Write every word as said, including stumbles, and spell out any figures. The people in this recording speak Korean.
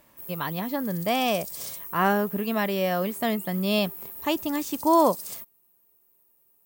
많이 하셨는데 아유 그러게 말이에요. 일삼일사님 파이팅 하시고